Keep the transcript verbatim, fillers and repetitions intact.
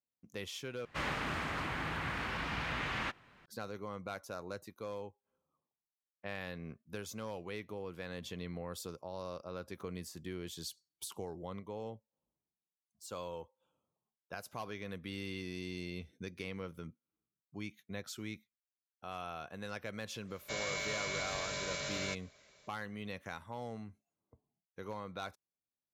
They should have. Now they're going back to Atletico, and there's no away goal advantage anymore. So all Atletico needs to do is just score one goal. So that's probably going to be the game of the week next week. Uh, and then, like I mentioned before, Villarreal ended up beating Bayern Munich at home. They're going back